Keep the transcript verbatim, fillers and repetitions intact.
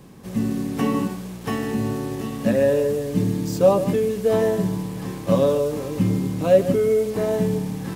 And softer than a piper man